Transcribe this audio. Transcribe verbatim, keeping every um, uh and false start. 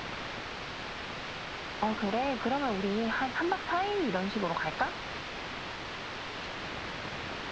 어, 그래. 그러면 우리 한 삼 박 사 일 이런 식으로 갈까?